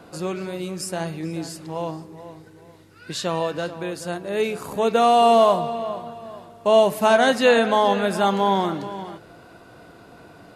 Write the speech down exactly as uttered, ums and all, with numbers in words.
ظلم این صهیونیست ها به شهادت برسن. ای خدا با فرج امام زمان